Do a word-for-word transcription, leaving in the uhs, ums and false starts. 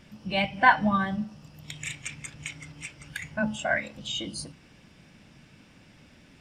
get that one. I'm sorry, it should